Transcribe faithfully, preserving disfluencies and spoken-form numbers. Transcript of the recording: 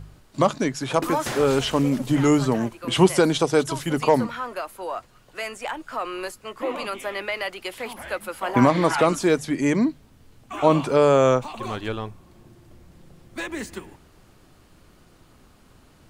Macht nichts, ich habe jetzt äh, schon die Lösung. Ich wusste ja nicht, dass da jetzt so viele kommen. Wenn sie ankommen, müssten Kobin und seine Männer die Gefechtsköpfe verladen. Wir machen das Ganze jetzt wie eben. Und äh... Geh mal hier lang. Wer bist du?